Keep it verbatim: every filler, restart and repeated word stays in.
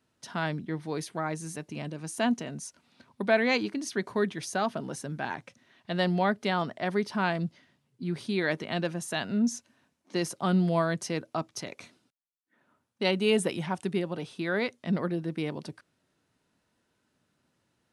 time your voice rises at the end of a sentence. Or better yet, you can just record yourself and listen back, and then mark down every time you hear at the end of a sentence this unwarranted uptick. The idea is that you have to be able to hear it in order to be able to